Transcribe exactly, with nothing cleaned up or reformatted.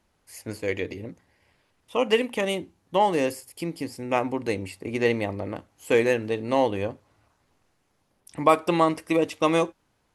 İsmini söylüyor diyelim. Sonra derim ki hani ne oluyor, siz kim kimsin, ben buradayım işte, giderim yanlarına söylerim, derim ne oluyor. Baktım mantıklı bir açıklama yok.